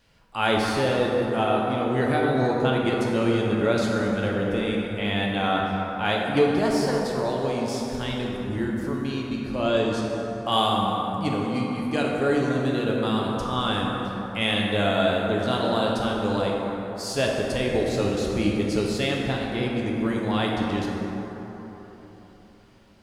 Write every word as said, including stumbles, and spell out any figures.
I said, uh, you know, we were having a little kind of get to know you in the dressing room and everything, and uh, I, you know, guest sets are always kind of weird for me because, um, you know, you, you've got a very limited amount of time, and uh, there's not a lot of time to like set the table, so to speak, and so Sam kind of gave me the green light to just